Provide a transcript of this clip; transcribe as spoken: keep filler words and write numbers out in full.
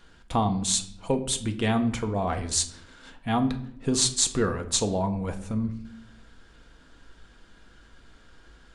Tom's hopes began to rise, and his spirits along with them.